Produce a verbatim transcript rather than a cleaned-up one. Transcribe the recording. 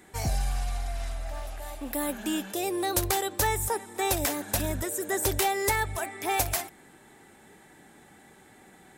गाड़ी के नंबर पे सत्ते रखे दस दस गैला पट्टे।